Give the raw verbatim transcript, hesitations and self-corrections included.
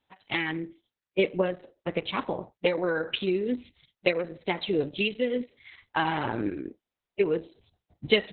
and it was like a chapel. There were pews. There was a statue of Jesus. Um, it was just